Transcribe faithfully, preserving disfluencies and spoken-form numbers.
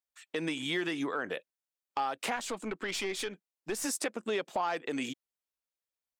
in the year that you earned it. Uh, cash flow from depreciation, this is typically applied in the